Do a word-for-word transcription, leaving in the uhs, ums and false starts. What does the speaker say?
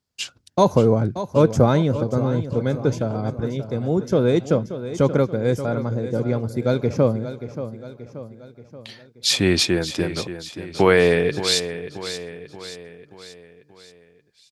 Ojo igual, ocho años tocando un instrumento ya aprendiste mucho. De hecho, yo creo que debes saber más de teoría musical que yo, ¿eh? Sí, sí, entiendo. Pues,